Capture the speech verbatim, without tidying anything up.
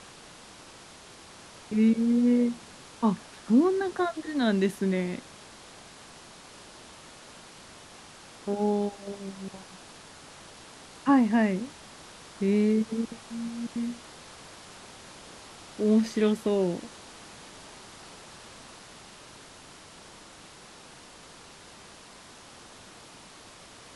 ええ、あ、そんな感じなんですね。おー。はいはい。ええ、面白そう。